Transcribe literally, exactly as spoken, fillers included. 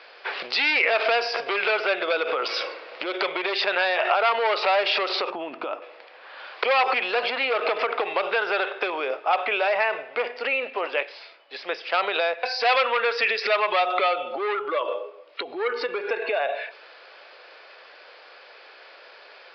Ji F S builders and developers जो एक combination है आराम और आसाइश और सुकून का, जो आपकी लग्जरी और कंफर्ट को मद्देनजर रखते हुए आपके लाए हैं बेहतरीन प्रोजेक्ट्स, जिसमें शामिल है सेवन वंडर सिटी इस्लामाबाद का गोल्ड ब्लॉक। तो गोल्ड से बेहतर क्या है?